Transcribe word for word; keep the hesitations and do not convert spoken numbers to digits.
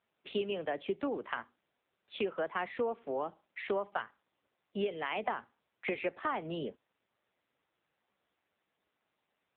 拼命的去度他，去和他说佛说法，引来的只是叛逆。